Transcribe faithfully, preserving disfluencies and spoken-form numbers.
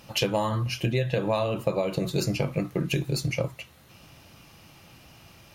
Nachtschwan studierte Wahlverwaltungswissenschaft und Politikwissenschaft.